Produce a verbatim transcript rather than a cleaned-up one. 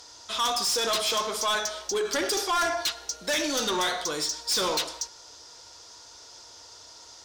how to set up Shopify with Printify, then you're in the right place. So